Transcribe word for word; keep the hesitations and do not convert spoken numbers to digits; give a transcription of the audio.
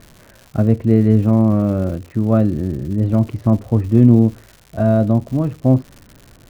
avec les, les gens, euh, tu vois, les gens qui sont proches de nous. Euh, donc moi, je pense